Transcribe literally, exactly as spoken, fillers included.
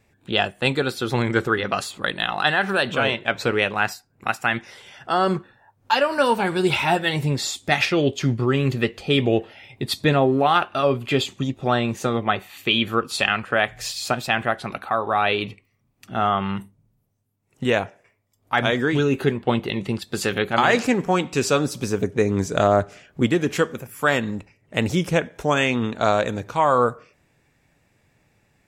Yeah, thank goodness there's only the three of us right now. And after that giant right. episode we had last last time, um, I don't know if I really have anything special to bring to the table. It's been a lot of just replaying some of my favorite soundtracks, some soundtracks on the car ride. Um, yeah, I, I agree. Really couldn't point to anything specific. I, mean, I can point to some specific things. Uh, we did the trip with a friend, and he kept playing uh, in the car